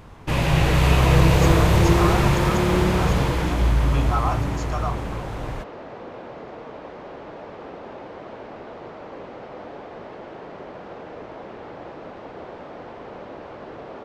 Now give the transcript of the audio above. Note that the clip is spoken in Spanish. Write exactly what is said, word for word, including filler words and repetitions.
Megavatios cada uno.